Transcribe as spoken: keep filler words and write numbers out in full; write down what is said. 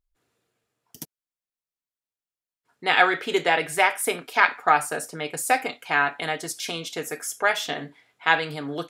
Now I repeated that exact same cat process to make a second cat, and I just changed his expression, having him look